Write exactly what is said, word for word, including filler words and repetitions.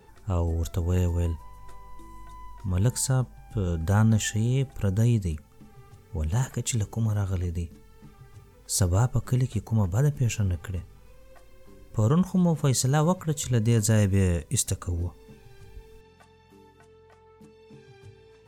او ورته ویې ویل ملک صاحب دا نشه پردی دی، والله که چې له کومه راغلی دی سبا په کلي کې کومه بده پیښه نه کړې. پرون خو مو فیصله وکړه چې له دې ځایه بیا ایسته کوو.